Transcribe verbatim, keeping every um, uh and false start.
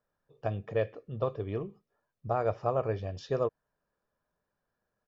Tancred d'Hauteville va agafar la regència del